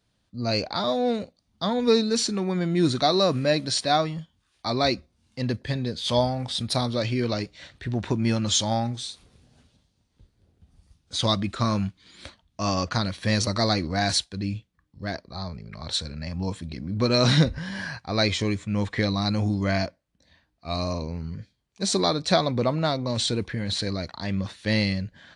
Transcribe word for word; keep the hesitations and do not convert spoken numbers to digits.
like I don't I don't really listen to women music. I love Meg Thee Stallion. I like independent songs. Sometimes I hear like people put me on the songs, so I become uh kind of fans. Like I like Raspity. Rap. I don't even know how to say the name. Lord forgive me. But uh, I like Shorty from North Carolina who rap. Um, it's a lot of talent, but I'm not gonna sit up here and say like I'm a fan